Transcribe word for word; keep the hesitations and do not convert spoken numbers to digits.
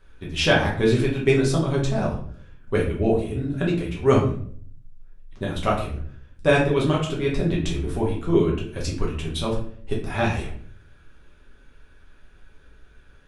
in the shack as if it had been a summer hotel, where we walk in and engage a room. It now struck him that there was much to be attended to before he could, as he put it to himself, hit the hay.